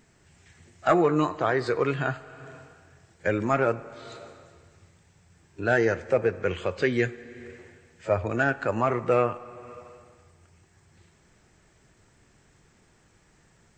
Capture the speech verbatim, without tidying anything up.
أول نقطة عايز أقولها: المرض لا يرتبط بالخطية، فهناك مرضى